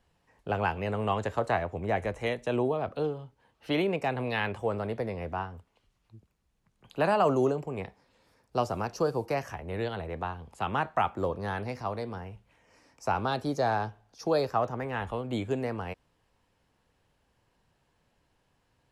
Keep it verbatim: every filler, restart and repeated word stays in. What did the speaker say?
หลังๆเนี่ยน้องๆจะเข้าใจผมอยากจะเทสจะรู้ว่าแบบเออฟีลลิ่งในการทำงานโทนตอนนี้เป็นยังไงบ้างแล้วถ้าเรารู้เรื่องพวกเนี้ยเราสามารถช่วยเขาแก้ไขในเรื่องอะไรได้บ้างสามารถปรับโหลดงานให้เขาได้ไหมสามารถที่จะช่วยเขาทำให้งานเขาดีขึ้นได้ไหม